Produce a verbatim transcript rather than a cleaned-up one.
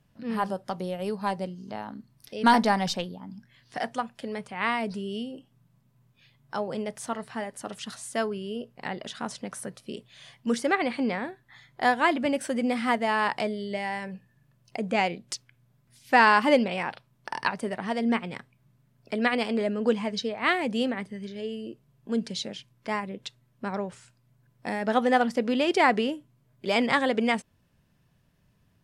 مم. هذا الطبيعي وهذا ما جانا شيء يعني. فإطلاق كلمة عادي أو إن تصرف هذا تصرف شخص سوي على الأشخاص شو نقصد فيه. مجتمعنا حنا غالبا نقصد إن هذا الدارج، فهذا المعيار أعتذر هذا المعنى. المعنى إن لما نقول هذا شيء عادي معناته هذا شيء منتشر دارج معروف، بغض النظر سلبي ولا إيجابي، لأن أغلب الناس